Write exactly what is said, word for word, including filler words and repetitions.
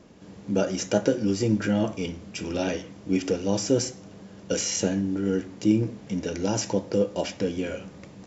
but it started losing ground in July with the losses accelerating in the last quarter of the year